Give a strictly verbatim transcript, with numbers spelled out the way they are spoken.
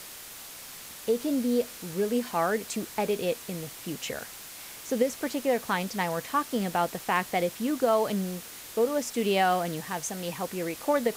it can be really hard to edit it in the future. So this particular client and I were talking about the fact that if you go and you go to a studio and you have somebody help you record the